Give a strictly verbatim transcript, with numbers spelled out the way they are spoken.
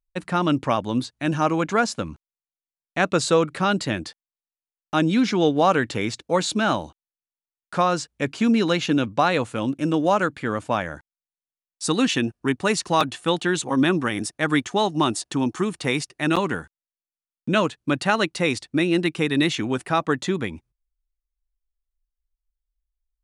Common problems and how to address them. Episode content: unusual water taste or smell. Cause: accumulation of biofilm in the water purifier. Solution: replace clogged filters or membranes every twelve months to improve taste and odor. Note: metallic taste may indicate an issue with copper tubing.